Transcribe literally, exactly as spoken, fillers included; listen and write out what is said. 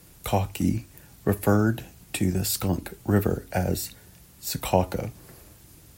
Cocky referred to the Skunk River as Secaucus.